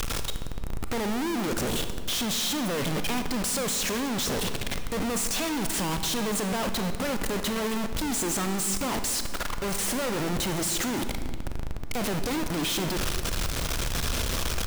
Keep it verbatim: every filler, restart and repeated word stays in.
But immediately she shivered and acted so strangely that Miss Terry thought she was about to break the toy in pieces on the steps or throw it into the street. Evidently she did.